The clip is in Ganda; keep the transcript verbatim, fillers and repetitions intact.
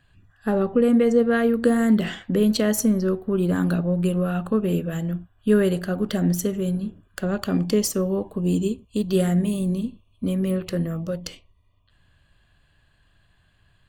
Abakulembeze ba Uganda benkyasinze okuwulira nga boogerwako be bano: Yoweri Kaguta Museveni, Kabaka Muteesa owookubiri, Idi Amin ne Milton Obote.